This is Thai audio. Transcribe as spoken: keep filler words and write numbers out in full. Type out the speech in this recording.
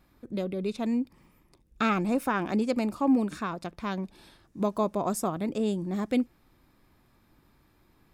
เดี๋ยวเดี๋ยวดิฉันอ่านให้ฟังอันนี้จะเป็นข้อมูลข่าวจากทางบกปอสนั่นเองนะคะเป็น